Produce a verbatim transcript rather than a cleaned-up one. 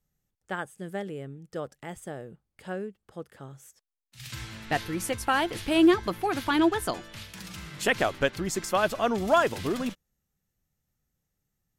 That's novellium dot so, code podcast. Bet three sixty-five is paying out before the final whistle. Check out Bet three sixty-five's unrivaled early